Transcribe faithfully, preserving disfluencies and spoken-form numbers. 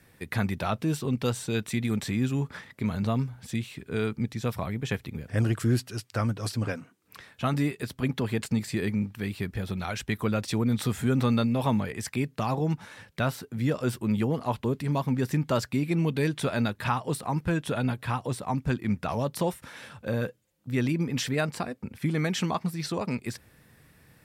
Kandidat ist und dass C D U und C S U gemeinsam sich mit dieser Frage beschäftigen werden. Henrik Wüst ist damit aus dem Rennen. Schauen Sie, es bringt doch jetzt nichts, hier irgendwelche Personalspekulationen zu führen, sondern noch einmal, es geht darum, dass wir als Union auch deutlich machen, wir sind das Gegenmodell zu einer Chaosampel, zu einer Chaosampel im Dauerzoff. Wir leben in schweren Zeiten. Viele Menschen machen sich Sorgen. Es